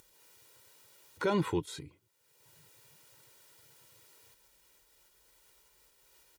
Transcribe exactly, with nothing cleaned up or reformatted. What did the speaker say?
Конфуций.